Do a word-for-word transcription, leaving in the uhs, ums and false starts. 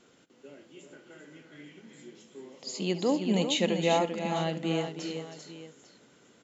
съедобный червяк на обед